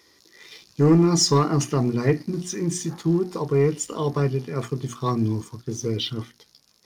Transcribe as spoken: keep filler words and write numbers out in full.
Jonas war erst am Leibniz-Institut, aber jetzt arbeitet er für die Fraunhofer Gesellschaft.